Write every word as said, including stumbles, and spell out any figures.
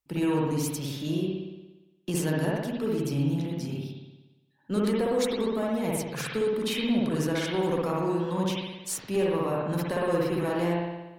природной стихии и загадки поведения людей. Но для того, чтобы понять, что и почему произошло в роковую ночь с первого на второе февраля